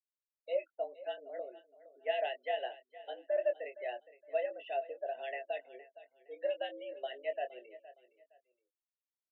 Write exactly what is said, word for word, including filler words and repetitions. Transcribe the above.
एक संस्थान म्हणून या राज्याला अंतर्गतरित्या स्वयंशासित राहण्यासाठी इंग्रजांनी मान्यता दिली.